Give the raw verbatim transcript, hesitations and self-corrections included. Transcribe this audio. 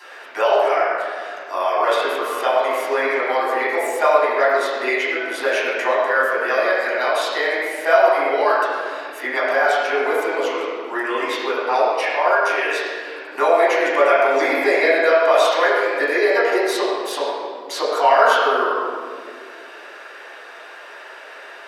Bellegarde, uh, arrested for felony fleeing in a motor vehicle, felony reckless endangerment, possession of drug paraphernalia, and an outstanding felony warrant. Female passenger with him was released without charges. No injuries, but I believe they ended up uh, striking. Did they end up hitting some some some cars or?